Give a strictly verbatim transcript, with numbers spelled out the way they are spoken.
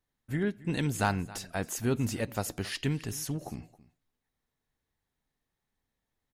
wühlten im Sand, als würden sie etwas Bestimmtes suchen.